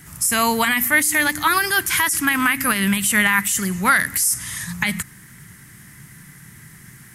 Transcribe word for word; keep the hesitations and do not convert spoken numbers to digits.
So when I first heard, like, oh, I want to go test my microwave and make sure it actually works, I